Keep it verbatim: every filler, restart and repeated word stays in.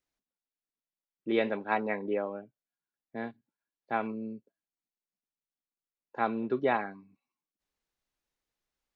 เรียนสำคัญอย่างเดียวนะทำทำทุกอย่าง